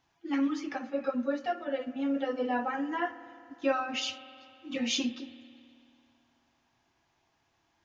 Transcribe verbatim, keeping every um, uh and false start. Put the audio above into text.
La música fue compuesta por el miembro de la banda Yoshiki.